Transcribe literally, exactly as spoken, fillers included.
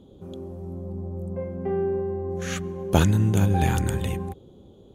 spannender Lernerlebnis.